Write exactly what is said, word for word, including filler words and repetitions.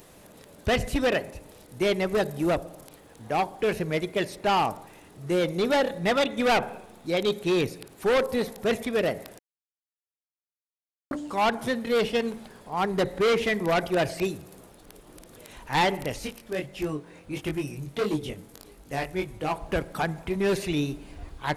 Perseverance. They never give up. Doctors, medical staff, they never, never give up any case. Fourth is perseverance. Concentration on the patient, what you are seeing. And the sixth virtue is to be intelligent. That means doctor continuously